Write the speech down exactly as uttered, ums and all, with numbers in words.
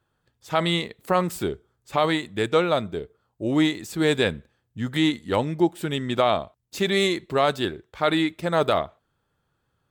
삼 위 프랑스, 사 위 네덜란드, 오 위 스웨덴, 육 위 영국 순입니다. 칠 위 브라질, 팔 위 캐나다.